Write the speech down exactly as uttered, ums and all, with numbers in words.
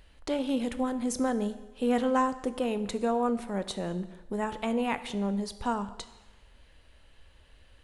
Day he had won his money, he had allowed the game to go on for a turn without any action on his part.